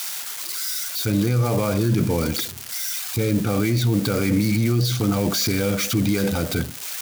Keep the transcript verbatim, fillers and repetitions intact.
Sein Lehrer war Hildebold, der in Paris unter Remigius von Auxerre studiert hatte.